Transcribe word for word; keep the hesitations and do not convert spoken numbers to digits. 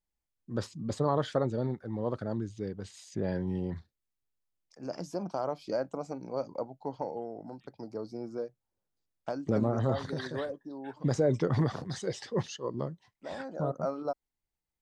بس بس انا ما اعرفش فعلا زمان الموضوع ده كان عامل ازاي، بس يعني. لا ازاي ما تعرفش؟ يعني انت مثلا و- ابوك ومامتك متجوزين ازاي؟ هل لا، كان ما بيدفعوا زي دلوقتي و... ما سالت ما سالتهمش والله. لا يعني ما انا أعرف. أنا- لا